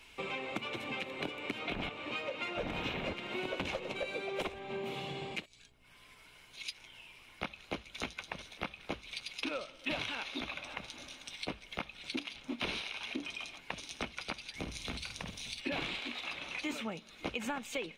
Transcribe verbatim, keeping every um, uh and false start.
This way. It's not safe.